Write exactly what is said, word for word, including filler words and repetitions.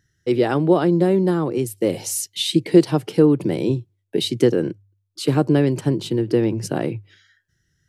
Yeah, and what I know now is this. She could have killed me, but she didn't. She had no intention of doing so.